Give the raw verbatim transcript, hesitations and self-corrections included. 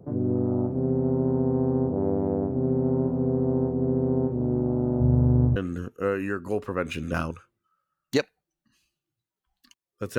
And uh, your goal prevention down. Yep. That's